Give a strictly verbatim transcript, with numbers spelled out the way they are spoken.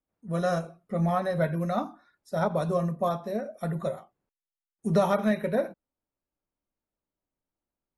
වල ප්‍රමාණය වැඩි වුණා සහ බදු අනුපාතය අඩු කරා. උදාහරණයකට